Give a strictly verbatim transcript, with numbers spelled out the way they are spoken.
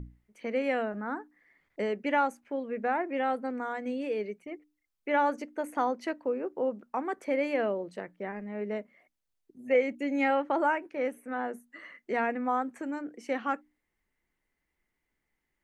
Tereyağına, eee, biraz pul biber, biraz da naneyi eritip, birazcık da salça koyup o ama tereyağı olacak yani öyle zeytinyağı falan kesmez. Yani mantının şey hak